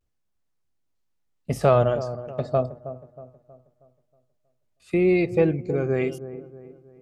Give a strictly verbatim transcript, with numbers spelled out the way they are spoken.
إثارة إثارة إثارة. في فيلم كده زي